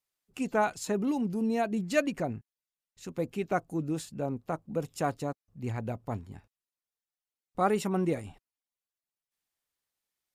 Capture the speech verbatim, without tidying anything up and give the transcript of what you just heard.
kita sebelum dunia dijadikan, supaya kita kudus dan tak bercacat di hadapannya. Pari samandiai.